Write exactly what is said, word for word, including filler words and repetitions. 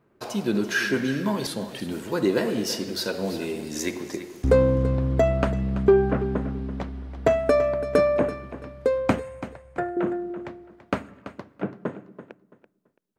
Partie de notre cheminement, ils sont une voie d'éveil si nous savons les écouter.